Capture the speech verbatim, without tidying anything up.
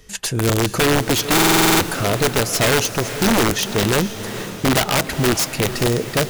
Wirkung besteht die Blockade der Sauerstoffbindungsstelle in der Atmungskette der